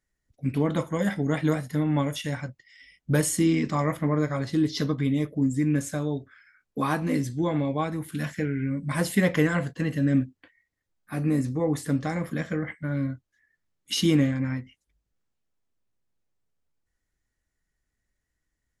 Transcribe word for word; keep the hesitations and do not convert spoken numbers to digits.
كنت برضك رايح ورايح لوحدي تمام، ما اعرفش اي حد. بس اتعرفنا برضك على شله شباب هناك ونزلنا سوا، وقعدنا اسبوع مع بعض، وفي الاخر ما حدش فينا كان يعرف التاني تماما. قعدنا اسبوع واستمتعنا، وفي الاخر رحنا مشينا يعني عادي.